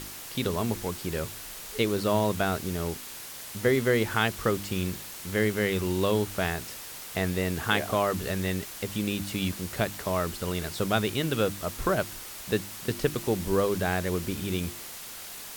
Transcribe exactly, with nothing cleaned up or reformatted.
keto, long before keto, it was all about, you know, very, very high protein, very, very low fat, and then high yeah. carbs, and then if you need to, you can cut carbs to lean out. So by the end of a, a prep, the, the typical bro dieter would be eating